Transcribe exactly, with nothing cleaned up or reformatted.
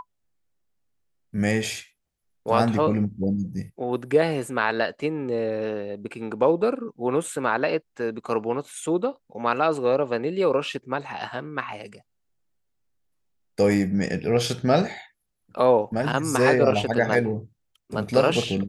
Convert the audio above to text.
ماشي. عندي كل وهتحط المكونات دي. وتجهز معلقتين آه، بيكنج باودر، ونص معلقة بيكربونات الصودا، ومعلقة صغيرة فانيليا، ورشة ملح أهم حاجة. طيب م- رشة ملح؟ اه، ملح أهم ازاي حاجة على رشة حاجة الملح. حلوة؟ ما انت انت بتلخبط رش ولا